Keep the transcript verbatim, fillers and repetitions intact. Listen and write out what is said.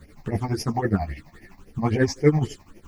para fazer essa abordagem. Nós já estamos